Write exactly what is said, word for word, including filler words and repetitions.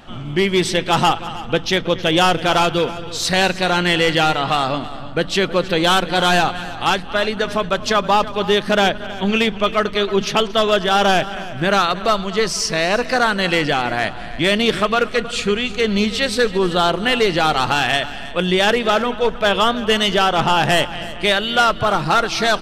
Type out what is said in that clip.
बीवी से कहा बच्चे को तैयार करा दो, सैर कराने ले जा रहा हूं। बच्चे को तैयार कराया। आज पहली दफा बच्चा बाप को देख रहा है, उंगली पकड़ के उछलता हुआ जा रहा है, मेरा अब्बा मुझे सैर कराने ले जा रहा है, ये नहीं खबर के छुरी के नीचे से गुजारने ले जा रहा है और लियारी वालों को पैगाम देने जा रहा है कि अल्लाह पर हर शय